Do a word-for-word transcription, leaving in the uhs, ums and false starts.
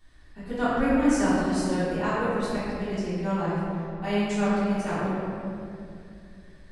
I could not bring myself to disturb the outward respectability of your life by interrupting its outward.